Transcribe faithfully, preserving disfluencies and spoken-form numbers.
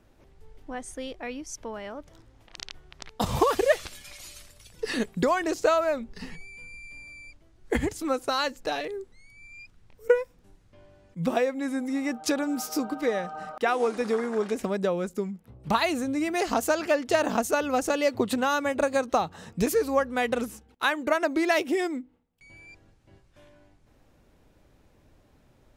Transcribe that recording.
Wesley, are you spoiled? Don't disturb him. It's massage time. भाई अपनी जिंदगी के चरम सुख पे है। क्या बोलते जो भी बोलते समझ जाओ बस तुम। भाई जिंदगी में हसल कल्चर, हसल वसल ये कुछ ना मैटर करता। This is what matters. I'm trying to be like him.